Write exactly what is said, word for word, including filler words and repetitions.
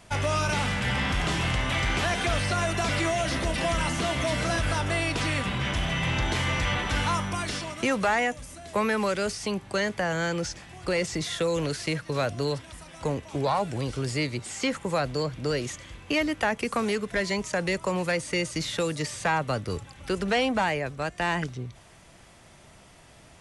Agora é que eu saio daqui hoje com o coração completamente apaixonado. E o Baia comemorou cinquenta anos com esse show no Circo Voador, com o álbum, inclusive, Circo Voador dois. E ele tá aqui comigo pra gente saber como vai ser esse show de sábado. Tudo bem, Baia? Boa tarde.